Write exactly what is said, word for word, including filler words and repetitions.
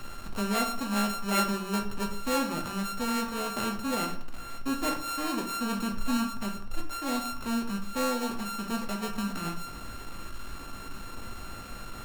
The rest of us rather looked with favour on the silly girl's idea. We felt sure that she would be pleased as picturesquely and thoroughly as she did everything else.